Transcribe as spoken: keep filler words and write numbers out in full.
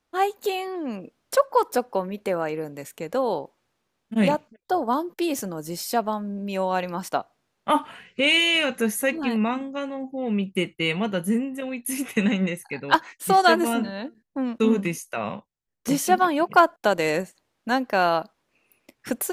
最近ちょこちょこ見てはいるんですけど、やっはい。とワンピースの実写版見終わりました。あ、へえ、私最近はい。漫画の方見てて、まだ全然追いついてないんですけど、あ、そうなんです実写版ね。うんうん。どうでした？あ、結実写版良構見て。かったです。なんか、普通